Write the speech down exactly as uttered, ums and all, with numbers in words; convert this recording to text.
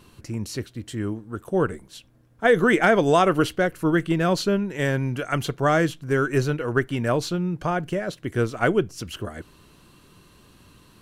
nineteen sixty-two recordings. I agree. I have a lot of respect for Ricky Nelson, and I'm surprised there isn't a Ricky Nelson podcast because I would subscribe.